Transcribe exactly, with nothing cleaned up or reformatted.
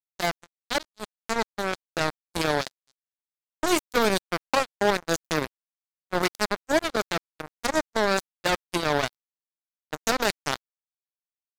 Please join us for part four in this series, where we cover